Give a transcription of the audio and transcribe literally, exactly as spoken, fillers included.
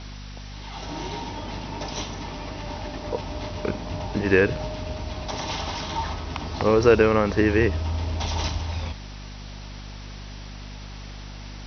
You did? What was I doing on T V?